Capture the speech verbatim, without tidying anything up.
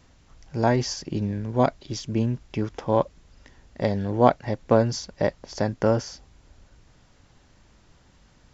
lies in what is being tutored and what happens at centres